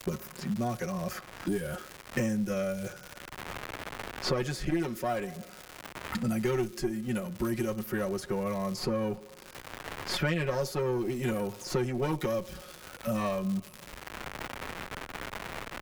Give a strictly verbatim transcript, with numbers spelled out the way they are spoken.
but knock it off. Yeah. And uh, so I just hear them fighting, and I go to, to, you know, break it up and figure out what's going on. So Swain had also, you know, so he woke up, um,